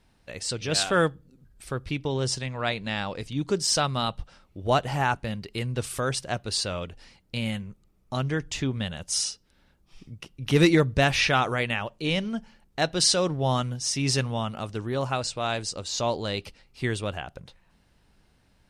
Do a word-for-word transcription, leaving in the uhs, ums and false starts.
So just yeah. for for people listening right now, if you could sum up what happened in the first episode in under two minutes, g- give it your best shot right now. In episode one, season one of The Real Housewives of Salt Lake, here's what happened.